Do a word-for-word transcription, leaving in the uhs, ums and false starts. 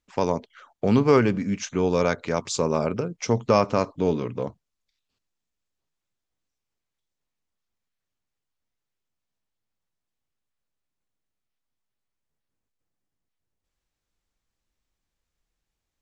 falan. Onu böyle bir üçlü olarak yapsalardı çok daha tatlı olurdu.